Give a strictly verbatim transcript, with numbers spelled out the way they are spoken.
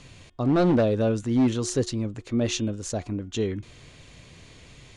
On Monday there was the usual sitting of the Commission of the second of June.